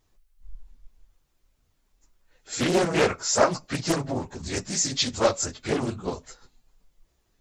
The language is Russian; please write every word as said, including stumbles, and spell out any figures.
Фейерверк Санкт-Петербург, две тысячи двадцать первый год.